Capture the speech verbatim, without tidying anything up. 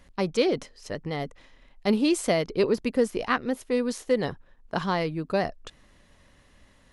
"I did," said Ned, "and he said it was because the atmosphere was thinner the higher you get."